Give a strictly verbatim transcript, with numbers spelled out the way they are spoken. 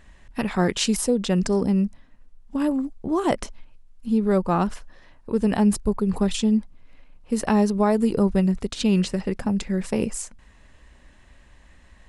At heart, she's so gentle and... Why, what? He broke off, with an unspoken question, his eyes widely open at the change that had come to her face.